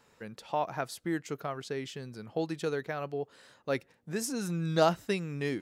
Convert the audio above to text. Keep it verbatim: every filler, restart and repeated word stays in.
and talk, have spiritual conversations and hold each other accountable. Like, this is nothing new.